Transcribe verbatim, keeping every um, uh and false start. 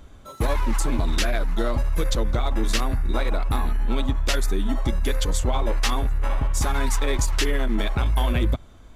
Welcome to my lab, girl. Put your goggles on later on. When you're thirsty, you could get your swallow on. Science experiment, I'm on a